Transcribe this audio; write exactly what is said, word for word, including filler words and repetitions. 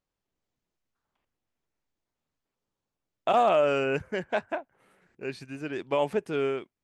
Ah, euh, je suis désolé. Bah en fait, euh,